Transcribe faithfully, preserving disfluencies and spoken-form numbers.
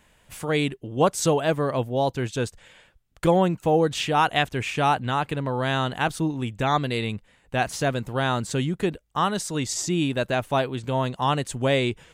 afraid whatsoever of Walters, just going forward shot after shot, knocking him around, absolutely dominating that seventh round. So you could honestly see that that fight was going on its way